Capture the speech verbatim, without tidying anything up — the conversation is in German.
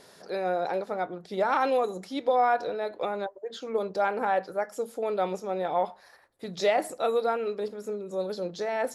Äh, angefangen habe mit Piano, also Keyboard in der, in der Musikschule und dann halt Saxophon. Da muss man ja auch viel Jazz, also dann bin ich ein bisschen so in Richtung Jazz.